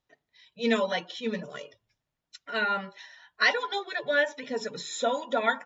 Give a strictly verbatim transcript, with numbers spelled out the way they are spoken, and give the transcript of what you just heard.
you know, like humanoid. Um, I don't know what it was because it was so dark